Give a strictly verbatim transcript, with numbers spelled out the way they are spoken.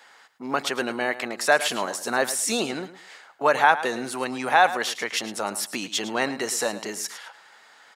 much of an American exceptionalist. And I've seen what happens when you have restrictions on speech and when dissent is